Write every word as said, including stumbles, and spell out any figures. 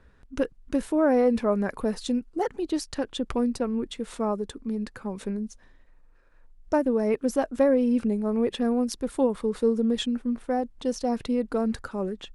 But before I enter on that question, let me just touch a point on which your father took me into confidence. By the way, it was that very evening on which I once before fulfilled a mission from Fred, just after he had gone to college.